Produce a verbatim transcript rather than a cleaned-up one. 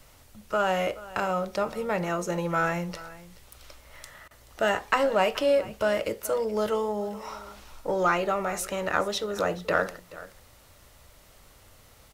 but, oh, don't pay my nails any mind. But I like it, but it's a little light on my skin. I wish it was like dark.